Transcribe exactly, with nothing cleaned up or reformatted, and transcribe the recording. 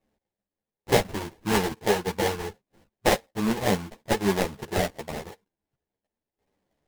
Jeffries really told the voters that in the end everyone could laugh about it.